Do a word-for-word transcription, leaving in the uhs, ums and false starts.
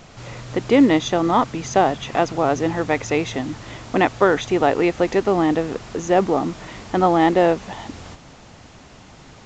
The dimness shall not be such as was in her vexation, when at first he lightly afflicted the land of Zebulun and the land of